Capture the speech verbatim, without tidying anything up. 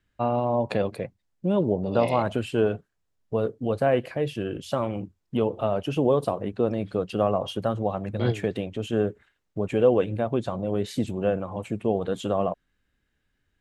啊，OK OK，因为我们的话对，就是我我在开始上有呃，就是我有找了一个那个指导老师，但是我还没跟他确嗯定，就是我觉得我应该会找那位系主任，然后去做我的指导老。